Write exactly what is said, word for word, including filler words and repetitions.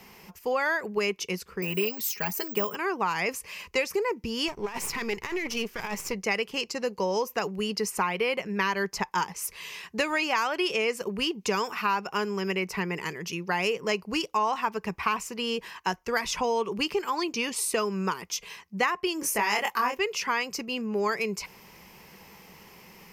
for, which is creating stress and guilt in our lives, there's going to be less time and energy for us to dedicate to the goals that we decided matter to us. The reality is we don't have unlimited time and energy, right? Like we all have a capacity, a threshold. We can only do so much. That being said, I've been trying to be more intentional